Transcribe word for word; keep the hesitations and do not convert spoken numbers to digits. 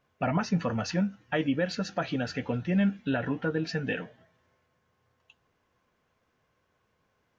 Para más información, hay diversas páginas que contienen la ruta del sendero.